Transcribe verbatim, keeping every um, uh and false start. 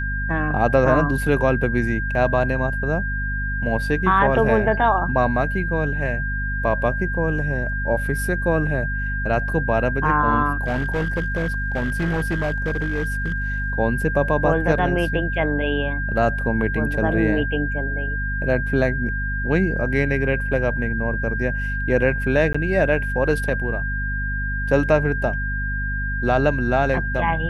हाँ आता था ना हाँ दूसरे कॉल पे बिजी, क्या बहाने मारता था? मौसे की हाँ कॉल तो है, बोलता था। मामा की कॉल है, पापा की कॉल है, ऑफिस से कॉल है। रात को बारह बजे कौन हाँ कौन कॉल करता है? कौन सी मौसी बात कर रही है इसकी? कौन से पापा बात बोलता कर था रहे हैं इसके? मीटिंग चल रही है। रात को मीटिंग बोलता चल था रही है। मीटिंग चल रही है। Red flag. वही अगेन एक रेड फ्लैग आपने इग्नोर कर दिया। ये रेड फ्लैग नहीं है, रेड फॉरेस्ट है पूरा, चलता फिरता, लालम लाल अब क्या एकदम। ही